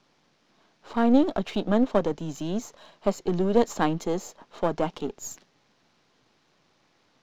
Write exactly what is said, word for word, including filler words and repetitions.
finding A treatment for the disease has eluded scientists for decades